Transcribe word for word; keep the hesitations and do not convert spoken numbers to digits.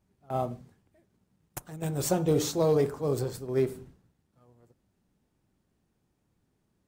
Um, and then the sundew slowly closes the leaf